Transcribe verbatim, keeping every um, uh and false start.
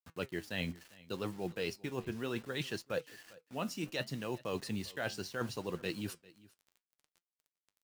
like you're saying, deliverable based. People have been really gracious, but once you get to know folks and you scratch the surface a little bit, you